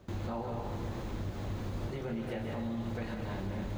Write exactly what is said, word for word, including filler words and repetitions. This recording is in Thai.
เรานี่วันนี้แกต้องไปทำงานไหม